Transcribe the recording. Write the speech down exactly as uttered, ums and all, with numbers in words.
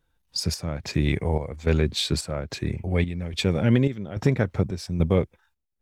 society or a village society where you know each other. I mean, even I think I put this in the book.